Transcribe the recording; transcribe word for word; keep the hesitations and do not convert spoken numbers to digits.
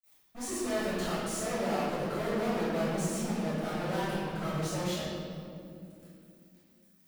Missus Melvin talked so well that the good woman let Missus Heathcliff on a lacking conversation.